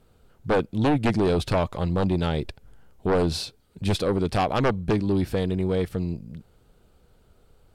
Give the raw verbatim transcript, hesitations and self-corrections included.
But Louis Giglio's talk on Monday night was just over the top. I'm a big Louis fan anyway from